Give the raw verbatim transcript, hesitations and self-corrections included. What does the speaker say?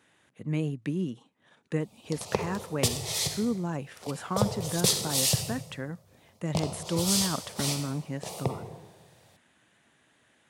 It may be that his pathway through life was haunted thus by a specter that had stolen out from among his thought.